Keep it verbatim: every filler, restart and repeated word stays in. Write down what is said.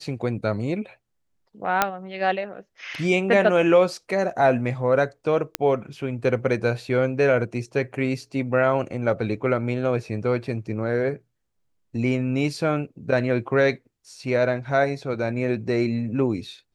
cincuenta mil. Wow, me llega lejos. ¿Quién Te ganó toca. el Oscar al mejor actor por su interpretación del artista Christy Brown en la película mil novecientos ochenta y nueve? Liam Neeson, Daniel Craig, Ciarán Hinds o Daniel Day-Lewis.